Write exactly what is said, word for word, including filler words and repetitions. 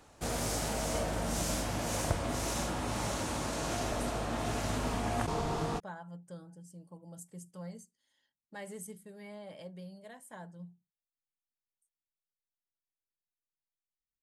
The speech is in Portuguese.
Preocupava tanto assim com algumas questões, mas esse filme é, é bem engraçado.